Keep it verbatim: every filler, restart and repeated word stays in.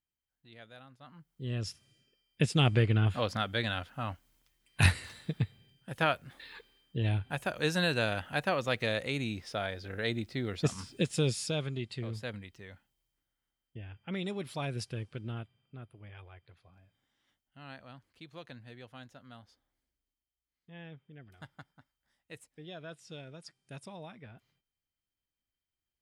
Do you have that on something? Yes. It's not big enough. Oh, it's not big enough. Oh. I thought... Yeah. I thought, isn't it a, I thought it was like a eighty size or eighty-two or something. It's, it's a seventy-two. Oh, seventy-two. Yeah. I mean, it would fly the stick, but not, not the way I like to fly it. All right. Well, keep looking. Maybe you'll find something else. Yeah, you never know. It's, but yeah, that's, uh, that's, that's all I got.